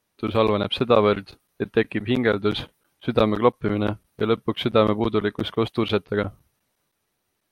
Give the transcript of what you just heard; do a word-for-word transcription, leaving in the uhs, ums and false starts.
toimetus halveneb sedavõrd, et tekib hingeldus, südame kloppimine ja lõpuks südamepuudulikkus koos tursetega.